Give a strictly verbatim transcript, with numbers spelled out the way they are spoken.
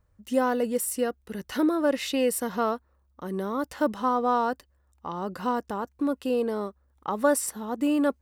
विद्यालयस्य प्रथमवर्षे सः अनाथभावात् आघातात्मकेन अवसादेन